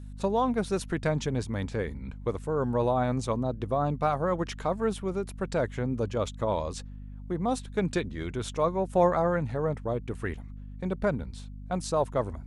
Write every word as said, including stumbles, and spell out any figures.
So long as this pretension is maintained, with a firm reliance on that divine power which covers with its protection the just cause, we must continue to struggle for our inherent right to freedom, independence, and self-government.